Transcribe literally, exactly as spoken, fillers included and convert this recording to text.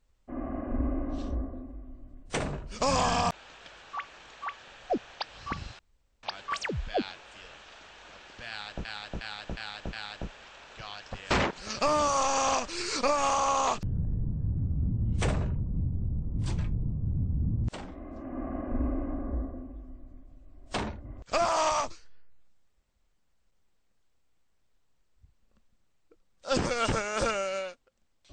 Ah! God, that's a bad feeling. A bad, bad, bad, bad, bad. God damn. Ah! Ah! Ah!